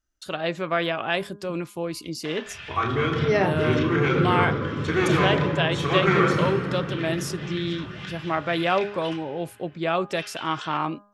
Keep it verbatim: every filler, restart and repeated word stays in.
schrijven waar jouw eigen tone of voice in zit. Ja. Uh, maar tegelijkertijd denk ik ook dat de mensen die zeg maar bij jou komen of op jouw teksten aangaan